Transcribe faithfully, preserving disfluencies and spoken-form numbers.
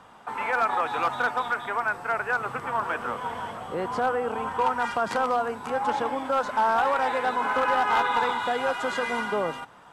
Miguel Arroyo, los tres hombres que van a entrar ya en los últimos metros. Echave y Rincón han pasado a veintiocho segundos, ahora llega Montoya a treinta y ocho segundos.